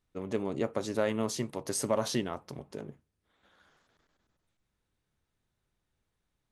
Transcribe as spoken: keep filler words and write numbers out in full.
でも、でもやっぱ時代の進歩って素晴らしいなと思ったよね。